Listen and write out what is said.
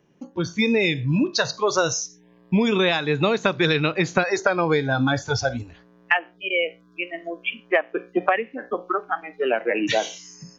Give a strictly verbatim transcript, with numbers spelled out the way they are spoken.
pues tiene muchas cosas muy reales, ¿no? Esta, teleno- esta, esta novela, maestra Sabina. Así es, tiene muchísimas, te parece asombrosamente la realidad.